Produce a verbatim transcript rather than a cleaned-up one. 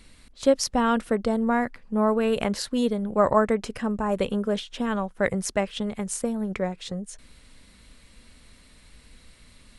Ships bound for Denmark, Norway, and Sweden were ordered to come by the English Channel for inspection and sailing directions.